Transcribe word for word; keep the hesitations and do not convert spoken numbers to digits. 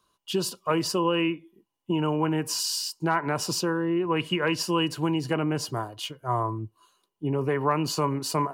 just isolate, you know, when it's not necessary. Like he isolates when he's got a mismatch. Um, you know, they run some some